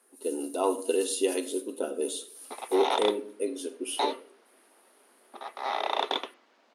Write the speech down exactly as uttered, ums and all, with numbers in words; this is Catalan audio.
que en d'altres ja executades o en execució.